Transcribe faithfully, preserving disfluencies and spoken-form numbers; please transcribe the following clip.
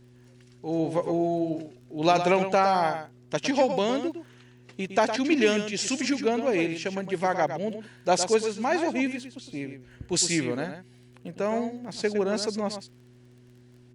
O, o, o ladrão tá, tá te roubando e tá te humilhando, te subjugando a ele, chamando de vagabundo, das coisas mais horríveis possível, possível, né? Então, a segurança do nosso